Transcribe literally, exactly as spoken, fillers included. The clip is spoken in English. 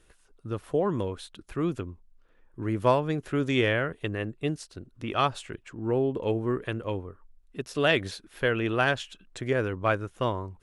the foremost through them. Revolving through the air in an instant, the ostrich rolled over and over, its legs fairly lashed together by the thong,